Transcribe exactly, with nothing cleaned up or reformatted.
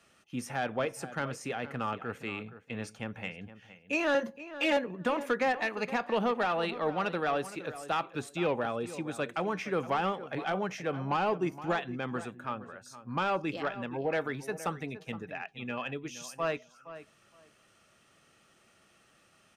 He's had white supremacy iconography in his campaign. And and don't forget, at the Capitol Hill rally, or one of the rallies, at Stop the Steal rallies, he was like, I want you to violent, I want you to mildly threaten members of Congress. Mildly yeah. threaten them, or whatever. He said something akin to that, you know, and it was just like,